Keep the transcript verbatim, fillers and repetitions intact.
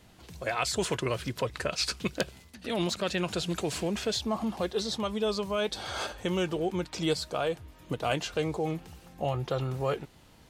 Euer Astrofotografie-Podcast. Ja, man muss gerade hier noch das Mikrofon festmachen. Heute ist es mal wieder soweit. Himmel droht mit Clear Sky, mit Einschränkungen. Und dann wollten